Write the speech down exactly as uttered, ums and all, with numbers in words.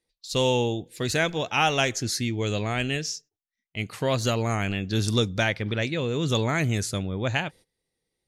So, for example, I like to see where the line is and cross that line and just look back and be like, yo, there was a line here somewhere. What happened?